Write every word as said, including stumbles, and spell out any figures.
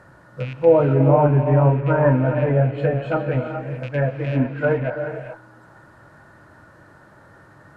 The boy reminded the old man that he had said something about hitting the trigger.